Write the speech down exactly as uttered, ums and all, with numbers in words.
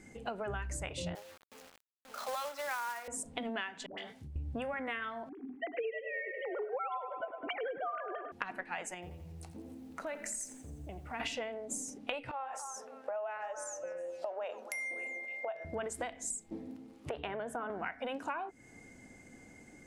of relaxation. Close your eyes and imagine you are now advertising. Clicks, impressions, A C O S, R O A S. But wait, what, what is this? The Amazon Marketing Cloud?